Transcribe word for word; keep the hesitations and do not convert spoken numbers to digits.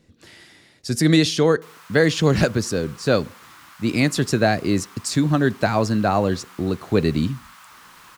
So it's going to be a short, very short episode. So the answer to that is two hundred thousand dollars liquidity,